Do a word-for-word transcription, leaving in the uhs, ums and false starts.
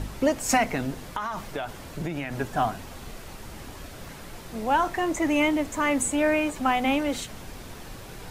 split second after the end of time. Welcome to the End of Time series. My name is